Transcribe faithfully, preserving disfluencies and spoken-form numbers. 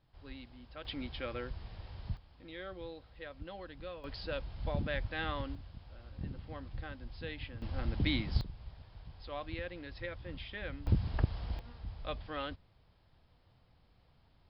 be touching each other, and the air will have nowhere to go except fall back down uh, in the form of condensation on the bees. So I'll be adding this half inch shim up front